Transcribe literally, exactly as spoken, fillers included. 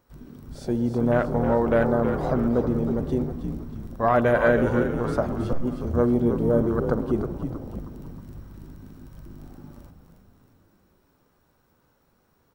sayyidina wa mawlana muhammadin al-makin wa ala alihi wa sahbihi rawi ridwani wa tamkin.